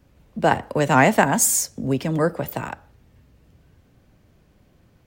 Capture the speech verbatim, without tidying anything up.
But with I F S, we can work with that.